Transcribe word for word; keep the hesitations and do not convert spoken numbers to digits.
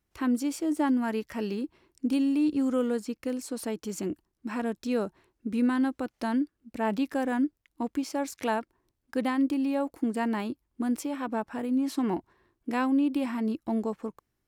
थामजिसे जानुवारिखालि दिल्ली इउर'लजिकेल स'साइटिजों भारतीय भिमानपत्तन प्राधिकरण अफिसार्स क्लाब, गोदान दिल्लीआव खुंजानाय मोनसे हाबाफारिनि समाव गावनि देहानि अंगफोरखौ